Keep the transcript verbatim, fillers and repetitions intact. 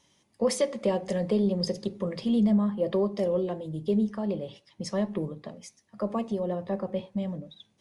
Ostjate teatel on tellimused kippunud hilinema ja tootel olla mingi kemikaalilehk, mis vajab tuulutamist, aga padi olevat väga pehme ja mõnus.